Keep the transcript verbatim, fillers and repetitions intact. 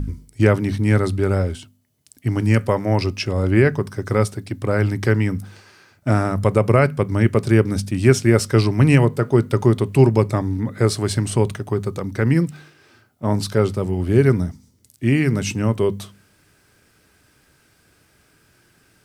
я в них не разбираюсь. И мне поможет человек, вот как раз-таки правильный камин э, подобрать под мои потребности. Если я скажу, мне вот такой-то, такой-то турбо там эс восемьсот какой-то там камин, он скажет, а вы уверены? И начнет от...